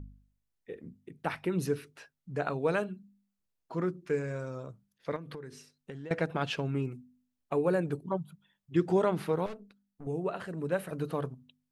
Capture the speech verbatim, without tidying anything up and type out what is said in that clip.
التحكيم زفت ده اولا. كرة آه، فران توريس اللي هي كانت مع تشاوميني، اولا دي كرة دي كرة انفراد، وهو اخر مدافع، دي طرد.